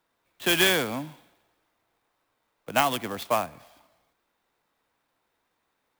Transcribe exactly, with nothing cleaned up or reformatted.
to do. But now look at verse five.